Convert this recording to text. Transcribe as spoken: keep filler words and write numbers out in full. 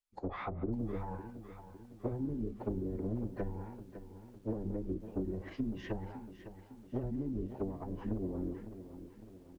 وحبوها وملك يريد وملك لشيشة وملك عجول